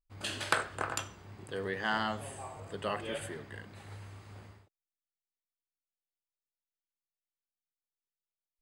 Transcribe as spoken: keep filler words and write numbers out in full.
There we have the Doctor Feelgood.